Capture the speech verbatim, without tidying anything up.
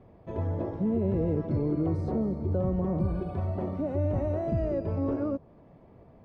हे पुरुषोत्तम हे